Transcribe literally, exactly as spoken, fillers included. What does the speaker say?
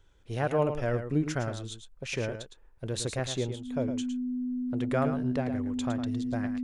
He had on a pair of blue trousers, a shirt, and a Circassian coat, and a gun and dagger were tied to his back.